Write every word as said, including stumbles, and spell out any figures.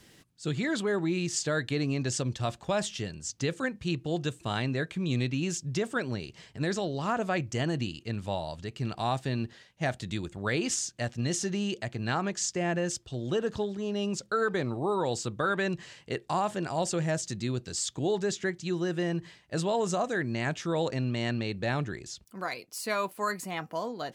So here's where we start getting into some tough questions. Different people define their communities differently, and there's a lot of identity involved. It can often have to do with race, ethnicity, economic status, political leanings, urban, rural, suburban. It often also has to do with the school district you live in, as well as other natural and man-made boundaries. Right. So, for example, let's